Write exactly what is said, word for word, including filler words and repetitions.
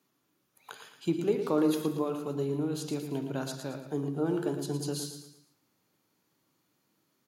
He played college football for the University of Nebraska and earned consensus